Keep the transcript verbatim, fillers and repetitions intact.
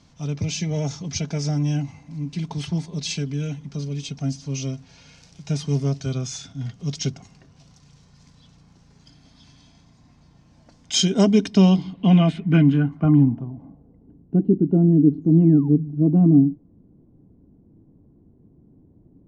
ale prosiła o przekazanie kilku słów od siebie i pozwolicie Państwo, że te słowa teraz odczytam. Czy aby kto o nas będzie pamiętał? Takie pytanie we wspomnieniach zadano